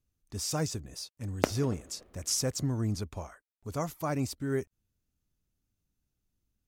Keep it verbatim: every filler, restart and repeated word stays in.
decisiveness, and resilience that sets Marines apart. With our fighting spirit,